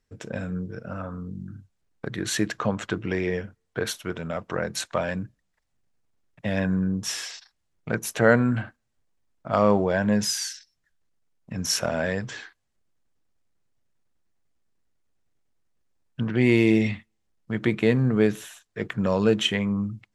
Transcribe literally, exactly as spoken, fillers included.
and um, but you sit comfortably, best with an upright spine. And let's turn our awareness inside. And we, we begin with acknowledging